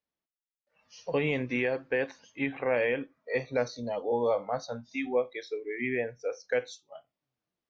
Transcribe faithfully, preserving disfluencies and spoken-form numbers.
Hoy en día Beth Israel es la sinagoga más antigua que sobrevive en Saskatchewan.